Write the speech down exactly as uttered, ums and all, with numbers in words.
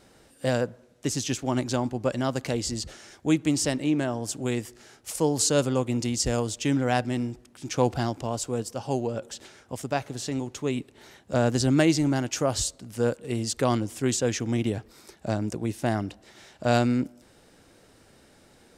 Uh, this is just one example, but in other cases, we've been sent emails with full server login details, Joomla admin, control panel passwords, the whole works, off the back of a single tweet. Uh, there's an amazing amount of trust that is garnered through social media um, that we've found. Um,